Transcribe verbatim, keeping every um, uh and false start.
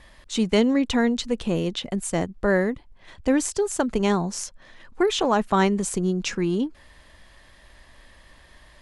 She then returned to the cage and said, "Bird, there is still something else. Where shall I find the singing tree?"